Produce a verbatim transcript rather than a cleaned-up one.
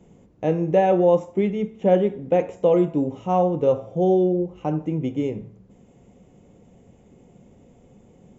and there was pretty tragic backstory to how the whole haunting began